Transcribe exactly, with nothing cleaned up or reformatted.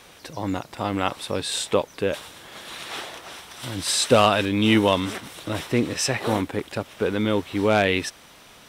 on that time lapse, so I stopped it and started a new one. And I think the second one picked up a bit of the Milky Way.